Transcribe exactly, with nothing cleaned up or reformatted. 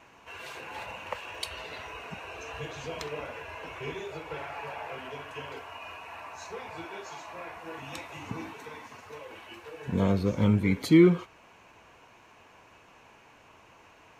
Pitch is on the way. It is a bad ball. Are you going to get it? Swings it. This is strike for the Yankees. Leave the bases closed. Now the M V two.